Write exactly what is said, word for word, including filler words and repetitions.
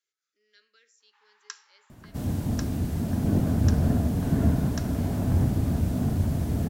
Number sequence is S seven.